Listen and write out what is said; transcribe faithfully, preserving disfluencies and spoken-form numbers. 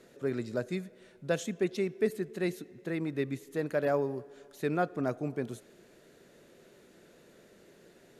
proiect legislativ, dar și pe cei peste trei mii de bistrițeni care au semnat până acum pentru